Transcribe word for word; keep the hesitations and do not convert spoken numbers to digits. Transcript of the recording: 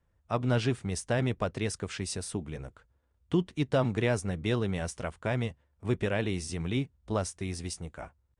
обнажив местами потрескавшийся суглинок. Тут и там грязно-белыми островками выпирали из земли пласты известняка.